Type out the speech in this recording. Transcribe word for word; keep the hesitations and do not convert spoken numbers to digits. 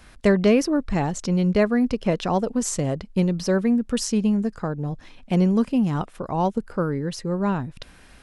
Their days were passed in endeavoring to catch all that was said, in observing the proceeding of the cardinal, and in looking out for all the couriers who arrived.